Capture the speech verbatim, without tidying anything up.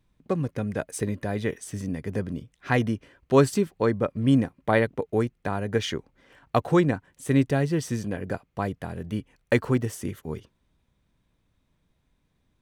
ꯃꯇꯝꯗ ꯁꯦꯅꯤꯇꯥꯏꯖꯔ ꯁꯤꯖꯤꯟꯅꯒꯗꯕꯅꯤ ꯍꯥꯏꯗꯤ ꯄꯣꯖꯤꯇꯤꯚ ꯑꯣꯏꯕ ꯃꯤꯅ ꯄꯥꯏꯔꯛꯄ ꯑꯣꯏ ꯇꯥꯔꯒꯁꯨ ꯑꯩꯈꯣꯏꯅ ꯁꯦꯅꯤꯇꯥꯏꯖꯔ ꯁꯤꯖꯤꯟꯅꯔꯒ ꯄꯥꯏ ꯇꯥꯔꯗꯤ ꯑꯩꯈꯣꯏꯗ ꯁꯦꯐ ꯑꯣꯏ꯫